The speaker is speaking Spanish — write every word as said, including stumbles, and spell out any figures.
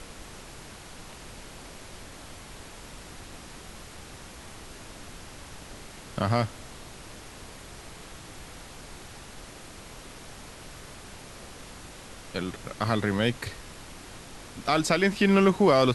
Ajá. El, ajá, el remake. Al Silent Hill no lo he jugado, lo